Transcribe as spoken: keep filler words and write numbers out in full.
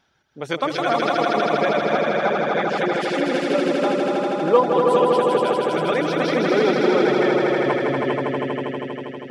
בסרטון שלנו לא רוצות שזה דברים שאנשים לא יודעו עליהם.